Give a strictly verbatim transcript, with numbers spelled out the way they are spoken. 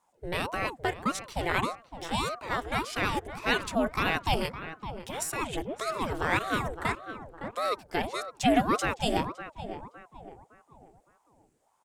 मैं तो पर कुछ खिलाड़ी खेल भावना शायद घर छोड़कर आते हैं। कैसा रद्दी व्यवहार है उनका, देख कर ही चिढ़ हो जाती है।